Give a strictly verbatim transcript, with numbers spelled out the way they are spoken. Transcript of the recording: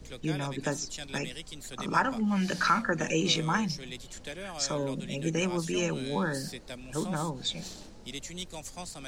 you know, because like a lot of them wanted to conquer the Asia Minor. So maybe they will be at war. Who knows? Yeah.